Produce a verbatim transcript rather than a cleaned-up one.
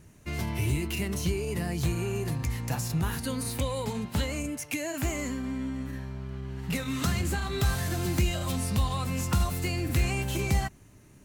Hier kennt jeder jeden, das macht uns froh und bringt Gewinn. Gemeinsam machen wir uns morgens auf den Weg hier.